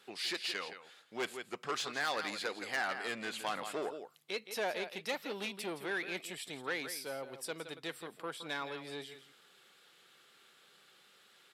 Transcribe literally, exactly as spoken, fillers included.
shit show with the personalities that we have in this Final Four. It uh, it could definitely lead to a very interesting race uh, with some of the different personalities as you